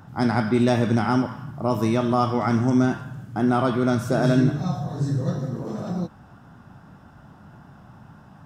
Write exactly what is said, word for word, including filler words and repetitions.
عن عبد الله بن عمرو رضي الله عنهما أن رجلا سأل